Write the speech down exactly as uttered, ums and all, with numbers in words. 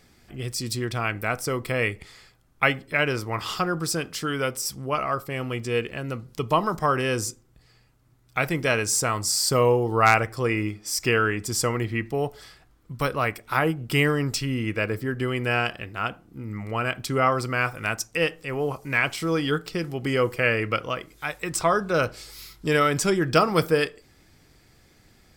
gets you to your time. That's okay. I that is one hundred percent true. That's what our family did. And the, the bummer part is, I think that is sounds so radically scary to so many people. But like, I guarantee that if you're doing that and not one, two hours of math and that's it, it will naturally, your kid will be okay. But like, I, it's hard to, you know, until you're done with it.